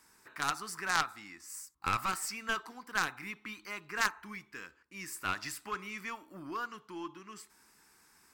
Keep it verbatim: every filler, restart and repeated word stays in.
Casos graves. A vacina contra a gripe é gratuita e está disponível o ano todo nos